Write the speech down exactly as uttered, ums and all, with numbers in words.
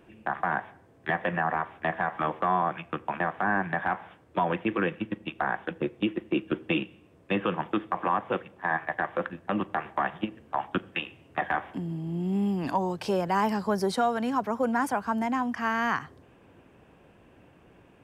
สามบาทนะเป็นแนวรับนะครับแล้วก็ในส่วนของแนวต้านนะครับมองไว้ที่บริเวณที่สิบสี่บาทจนถึงยี่สิบสี่จุดสี่ในส่วนของจุด stop loss เพื่อผิดทางนะครับก็คือถ้าหลุดต่ำกว่า ยี่สิบสองจุดสี่ นะครับอืมโอเคได้ค่ะคุณสุโชติวันนี้ขอบพระคุณมากสำหรับคำแนะนำค่ะ